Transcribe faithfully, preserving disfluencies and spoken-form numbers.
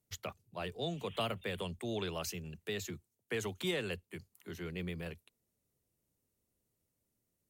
vai onko tarpeeton tuulilasin pesy, pesu kielletty, kysyy nimimerkki.